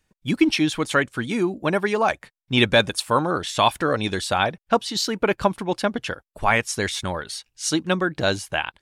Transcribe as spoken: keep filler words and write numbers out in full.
You can choose what's right for you whenever you like. Need a bed that's firmer or softer on either side? Helps you sleep at a comfortable temperature. Quiets their snores. Sleep Number does that.